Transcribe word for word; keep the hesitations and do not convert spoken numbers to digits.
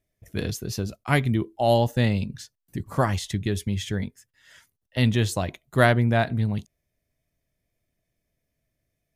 this that says, I can do all things through Christ who gives me strength. And just like grabbing that and being like,